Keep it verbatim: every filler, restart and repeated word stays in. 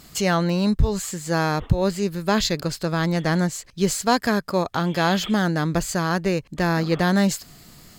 Inicijalni impuls za poziv vašeg gostovanja danas je svakako angažman ambasade da jedanaestog